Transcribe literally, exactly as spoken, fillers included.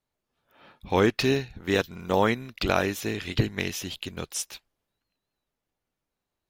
Heute werden neun Gleise regelmäßig genutzt.